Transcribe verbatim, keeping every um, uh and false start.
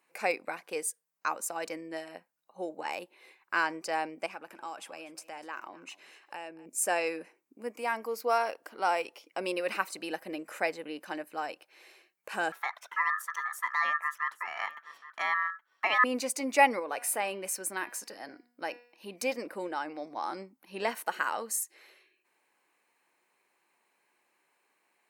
coat rack is outside in the hallway, and um, they have like an archway into their lounge. Um, so would the angles work? Like, I mean, it would have to be like an incredibly kind of like perfect coincidence that they would be. Um, I mean, just in general, like saying this was an accident. Like, he didn't call nine one one. He left the house.